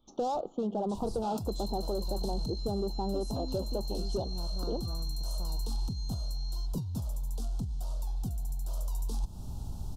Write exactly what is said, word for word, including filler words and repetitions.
esto sin que a lo mejor tengamos que pasar por esta transfusión de sangre para que esto funcione, ¿sí?